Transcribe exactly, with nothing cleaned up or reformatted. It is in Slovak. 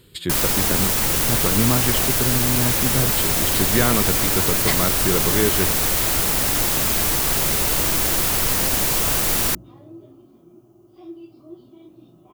Ešte sa pýtam, táto, nemáš ešte pre mňa nejaký darček? Ešte z Vianoc a pýta sa to Marci, lebo vie, že...